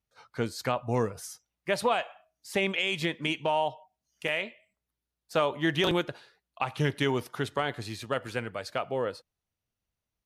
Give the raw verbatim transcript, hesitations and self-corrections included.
Because Scott Boras. Guess what? Same agent, meatball. Okay? So you're dealing with... The, I can't deal with Chris Bryant because he's represented by Scott Boras.